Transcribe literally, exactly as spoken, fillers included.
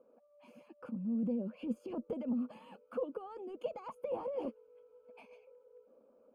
この腕をへし折ってでもここを抜け出してやる。